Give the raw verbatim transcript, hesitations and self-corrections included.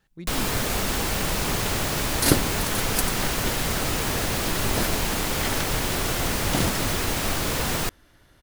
We do.